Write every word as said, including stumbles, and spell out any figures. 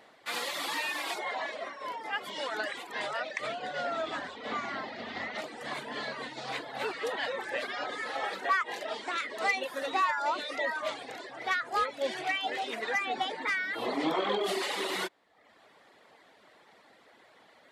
That's more like Stella. That, that was Stella. That was really, really fast.